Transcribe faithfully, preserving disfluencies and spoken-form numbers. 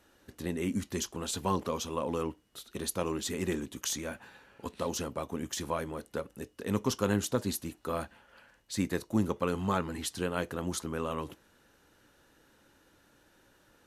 Niin ei yhteiskunnassa valtaosalla ole ollut edes taloudellisia edellytyksiä ottaa useampaa kuin yksi vaimo. Että, että en ole koskaan nähnyt statistiikkaa siitä, että kuinka paljon maailmanhistorian aikana muslimeilla on ollut